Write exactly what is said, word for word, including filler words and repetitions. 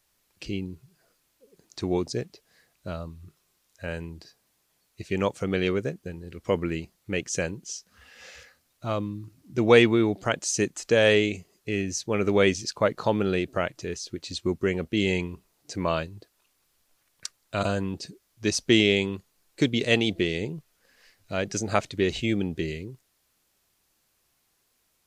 keen towards it. Um, and if you're not familiar with it, then it'll probably make sense. Um, the way we will practice it today is one of the ways it's quite commonly practiced, which is we'll bring a being to mind. And this being could be any being. Uh, it doesn't have to be a human being.